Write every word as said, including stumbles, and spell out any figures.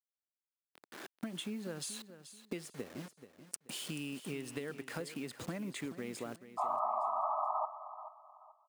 Right, Jesus is there. He is there because he is planning to raise Lazarus.